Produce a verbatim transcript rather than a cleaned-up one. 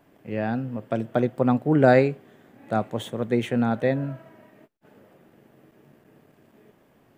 Ayan, mapalit-palit po ng kulay. Tapos rotation natin.